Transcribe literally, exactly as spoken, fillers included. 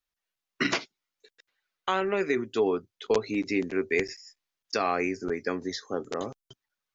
Anodd yw dod o hyd i unrhyw beth da i ddweud am fis Chwefror.